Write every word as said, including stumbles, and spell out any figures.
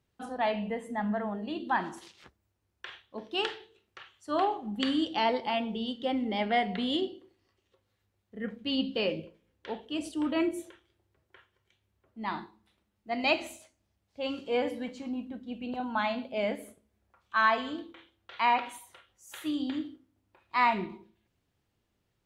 also write this number only once. Okay. So V, L and D can never be repeated. Okay students. Now the next thing is which you need to keep in your mind is I, X, C and